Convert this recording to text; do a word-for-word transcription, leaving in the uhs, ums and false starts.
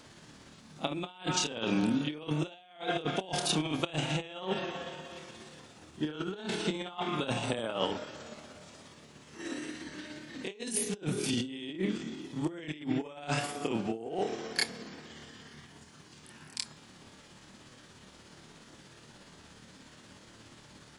Imagine you're there at the bottom of a hill. You're looking up the hill. Is the view really worth the walk?